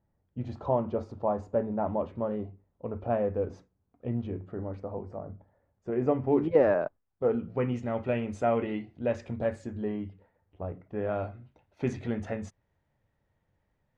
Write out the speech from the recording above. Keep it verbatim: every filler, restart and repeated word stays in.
you just can't justify spending that much money on a player that's injured pretty much the whole time. So it's unfortunate. Yeah. But when he's now playing in Saudi, less competitive league, like the uh, physical intensity